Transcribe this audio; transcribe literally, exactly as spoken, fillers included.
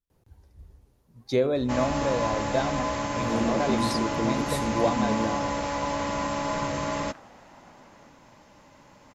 Lleva el nombre de Aldama en honor al insurgente Juan Aldama.